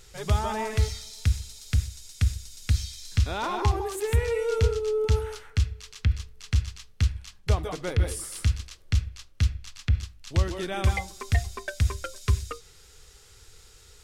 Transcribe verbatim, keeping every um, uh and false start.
Hey, Bonnie, I wanna see you dump the bass, work it out.